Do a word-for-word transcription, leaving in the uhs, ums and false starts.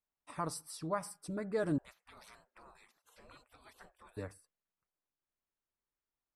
Teḥreṣ teswiɛt tettmagaren di tdawt n Tumert, tennum tuɣ-iten tudert.